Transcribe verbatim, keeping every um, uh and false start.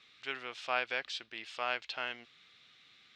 Derivative of five x would be five times